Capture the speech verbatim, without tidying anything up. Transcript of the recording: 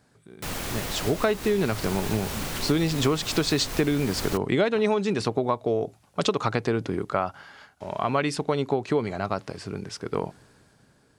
紹介っていうんじゃなくても、もう普通に常識として知ってるんですけど、意外と日本人ってそこがこう、まあ、ちょっと欠けてるというか、あまりそこにこう興味がなかったりするんですけど、